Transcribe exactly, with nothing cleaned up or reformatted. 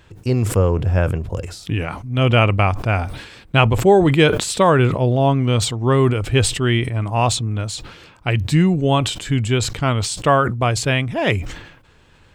info to have in place. Yeah, no doubt about that. Now, before we get started along this road of history and awesomeness, I do want to just kind of start by saying, hey,